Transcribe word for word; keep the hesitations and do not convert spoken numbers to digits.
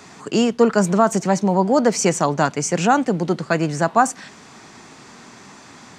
И только с двадцать восьмого года все солдаты и сержанты будут уходить в запас